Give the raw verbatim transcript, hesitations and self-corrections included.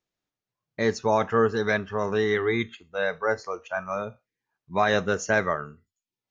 Its waters eventually reach the Bristol Channel via the Severn.